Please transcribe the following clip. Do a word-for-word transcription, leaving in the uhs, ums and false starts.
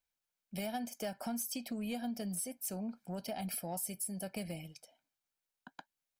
Während der konstituierenden Sitzung wurde ein Vorsitzender gewählt.